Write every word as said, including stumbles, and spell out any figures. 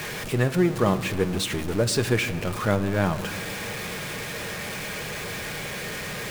In every branch of industry, the less efficient are crowded out.